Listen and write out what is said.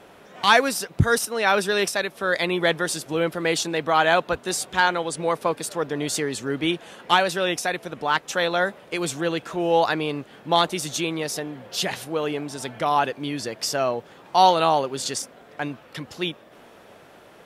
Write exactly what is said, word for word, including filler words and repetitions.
I was, personally, I was really excited for any red versus blue information they brought out, but this panel was more focused toward their new series, Ruby. I was really excited for the black trailer. It was really cool. I mean, Monty's a genius, and Jeff Williams is a god at music, so all in all, it was just a complete